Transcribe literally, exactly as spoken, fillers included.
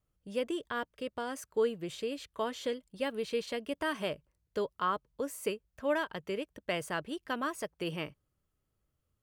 यदि आपके पास कोई विशेष कौशल या विशेषज्ञता है, तो आप उससे थोड़ा अतिरिक्त पैसा भी कमा सकते हैं।